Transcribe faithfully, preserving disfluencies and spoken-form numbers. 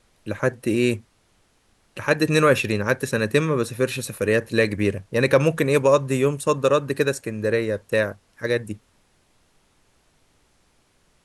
لحد ايه، لحد اتنين وعشرين قعدت سنتين ما بسافرش سفريات اللي هي كبيره، يعني كان ممكن ايه بقضي يوم صد رد كده اسكندريه بتاع الحاجات دي.